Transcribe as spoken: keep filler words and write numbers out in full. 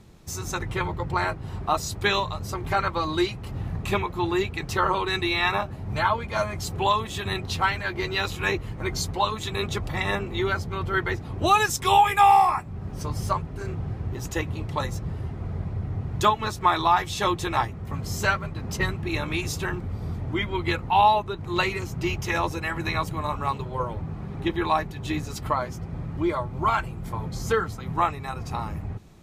at a chemical plant, a spill, some kind of a leak, chemical leak in Terre Haute, Indiana. Now we got an explosion in China again yesterday, an explosion in Japan, U S military base. What is going on? So something is taking place. Don't miss my live show tonight from seven to ten p m Eastern. We will get all the latest details and everything else going on around the world. Give your life to Jesus Christ. We are running, folks, seriously running out of time.